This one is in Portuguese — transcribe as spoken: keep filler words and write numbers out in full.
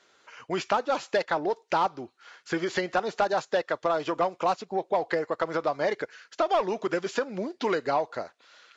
Um estádio Azteca lotado, se você entrar no estádio Azteca pra jogar um clássico qualquer com a camisa do América, você tá maluco, deve ser muito legal, cara.